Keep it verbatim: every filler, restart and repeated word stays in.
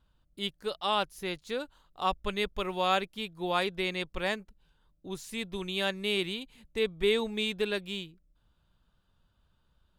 इक हादसे च अपने परोआर गी गोआई देने परैंत्त उस्सी दुनिया न्हेरी ते बे-उम्मीद लग्गी।